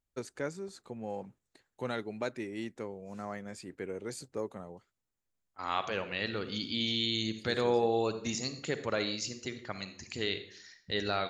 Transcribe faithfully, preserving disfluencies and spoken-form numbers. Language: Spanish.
los casos como con algún batidito o una vaina así, pero el resto todo con agua. Ah, pero Melo, y, y Sí, sí, sí. pero dicen que por ahí científicamente que el